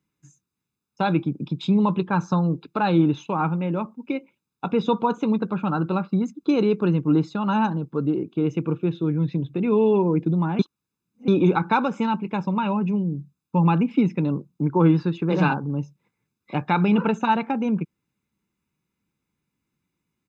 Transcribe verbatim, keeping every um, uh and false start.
sabe, que, que tinha uma aplicação que para ele soava melhor, porque a pessoa pode ser muito apaixonada pela física e querer, por exemplo, lecionar, né, poder querer ser professor de um ensino superior e tudo mais, e acaba sendo a aplicação maior de um formado em física, né? Me corrija se eu estiver errado, mas acaba indo para essa área acadêmica.